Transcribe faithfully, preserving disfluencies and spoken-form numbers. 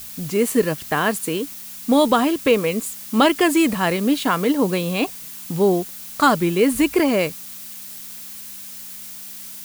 جس رفتار سے موبائل پیمنٹس مرکزی دھارے میں شامل ہو گئی ہیں وہ قابل ذکر ہے۔